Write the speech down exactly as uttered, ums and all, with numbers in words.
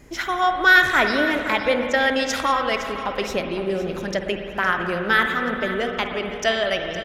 ชอบมากค่ะยิ่งเป็นแอดเวนเจอร์นี่ชอบเลยคือพอไปเขียนรีวิวนี่คนจะติดตามเยอะมากถ้ามันเป็นเรื่องแอดเวนเจอร์อะไรอย่างนี้